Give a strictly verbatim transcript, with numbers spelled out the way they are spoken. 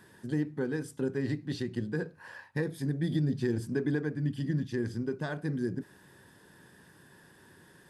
izleyip böyle stratejik bir şekilde hepsini bir gün içerisinde, bilemedin iki gün içerisinde tertemiz edip